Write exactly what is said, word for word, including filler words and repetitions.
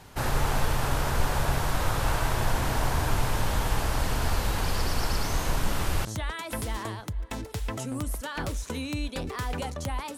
Чувства ушли, не огорчайся.